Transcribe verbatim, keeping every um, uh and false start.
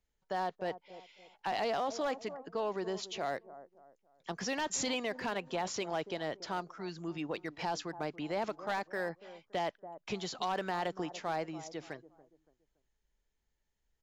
that, but I, I also like to go over this chart because they're not sitting there kind of guessing like in a Tom Cruise movie what your password might be. They have a cracker that can just automatically try these different